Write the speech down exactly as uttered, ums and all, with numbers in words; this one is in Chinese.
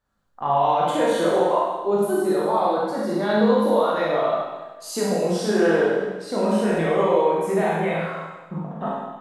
哦，确实，我我自己的话，我这几天都做了那个西红柿西红柿牛肉鸡蛋面。